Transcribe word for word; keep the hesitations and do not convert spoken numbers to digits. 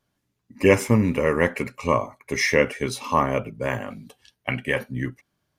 Geffen directed Clarke to shed his hired band and get new players.